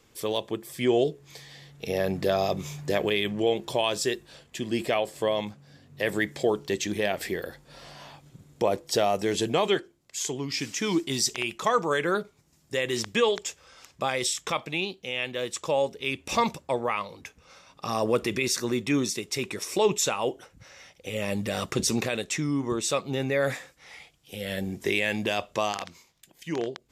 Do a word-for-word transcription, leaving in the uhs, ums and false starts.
fill up with fuel, and um, that way it won't cause it to leak out from every port that you have here. But uh, there's another solution too, is a carburetor that is built by a company, and uh, it's called a pump around. Uh, what they basically do is they take your floats out and uh, put some kind of tube or something in there, and they end up uh, fuel